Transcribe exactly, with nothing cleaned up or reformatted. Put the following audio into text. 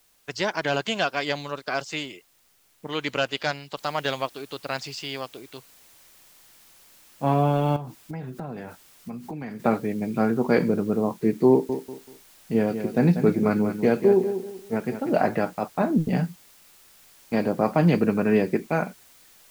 Kerja ada lagi nggak Kak yang menurut Kak Arsi perlu diperhatikan terutama dalam waktu itu transisi waktu itu? Eh, mental ya. Menurutku mental sih. Mental itu kayak bener-bener waktu itu ya kita nih sebagai manusia tuh ya kita nggak ada apa-apanya. Nggak ada apa-apanya bener-bener ya kita